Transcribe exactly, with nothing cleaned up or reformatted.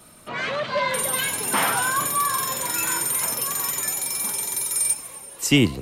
Ціль.